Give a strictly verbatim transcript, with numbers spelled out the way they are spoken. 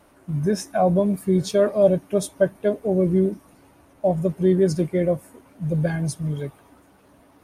This album featured a retrospective overview of the previous decade of the band's music.